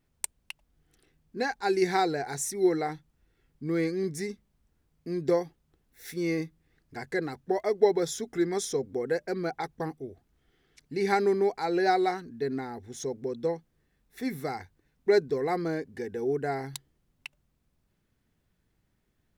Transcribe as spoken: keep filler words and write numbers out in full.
Ne alixɔ le asiwò la, noe ŋdi, ŋdɔ, fie, gake nàkpɔ egbɔ be sukli mesɔgbɔ ɖe eme akpa o. Lixanono alea la ɖena ʋusɔgbɔdɔ, fiva kple dɔléle geɖewo ɖaa.